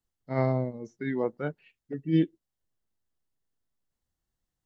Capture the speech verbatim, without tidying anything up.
हाँ सही बात है क्योंकि